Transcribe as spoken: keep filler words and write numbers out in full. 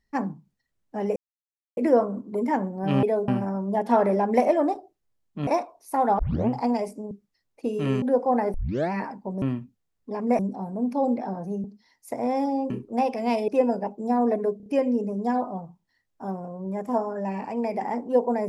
thẳng uh, lễ đường, đến thẳng uh, ừ. đầu uh, nhà thờ để làm lễ luôn ấy. Ừ. Đấy, sau đó anh này thì ừ. đưa cô này nhà của mình ừ. làm lễ ở nông thôn ở thì sẽ ngay cái ngày tiên mà gặp nhau lần đầu tiên nhìn thấy nhau ở ở nhà thờ là anh này đã yêu cô này